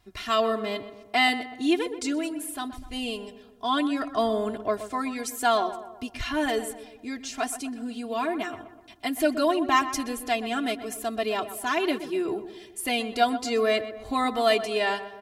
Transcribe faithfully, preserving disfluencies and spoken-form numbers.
empowerment, and even doing something on your own or for yourself because you're trusting who you are now. And so going back to this dynamic with somebody outside of you saying, don't do it, horrible idea,